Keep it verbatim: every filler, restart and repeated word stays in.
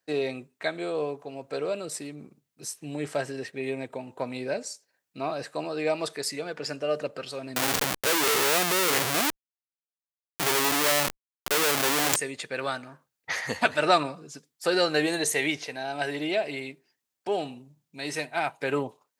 En cambio, como peruano, sí es muy fácil describirme con comidas, ¿no? Es como, digamos, que si yo me presentara a otra persona y me dicen, oye, ¿de dónde eres, no? Yo le diría, soy de donde viene el ceviche peruano. Ah, perdón, soy de donde viene el ceviche, nada más diría, y ¡pum! Me dicen, ah, Perú.